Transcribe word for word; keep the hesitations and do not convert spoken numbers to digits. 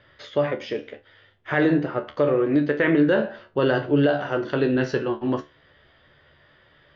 صاحب شركة، هل انت هتقرر ان انت تعمل ده، ولا هتقول لا هنخلي الناس اللي هم